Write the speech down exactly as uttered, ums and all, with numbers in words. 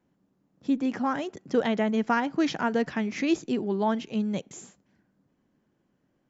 he declined to identify which other countries it would launch in next